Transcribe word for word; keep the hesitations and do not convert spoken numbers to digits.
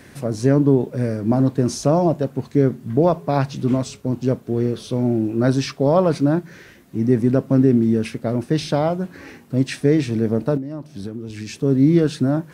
fazendo é, manutenção, até porque boa parte dos nossos pontos de apoio são nas escolas, né? E devido à pandemia, elas ficaram fechadas. Então, a gente fez o levantamento, fizemos as vistorias, né?